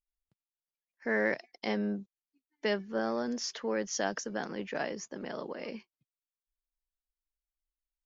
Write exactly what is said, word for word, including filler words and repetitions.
Her ambivalence towards sex eventually drives the male away.